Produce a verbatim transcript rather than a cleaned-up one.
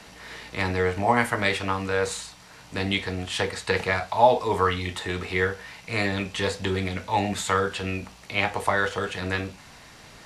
And there is more information on this than you can shake a stick at all over YouTube here, and just doing an ohm search and amplifier search and then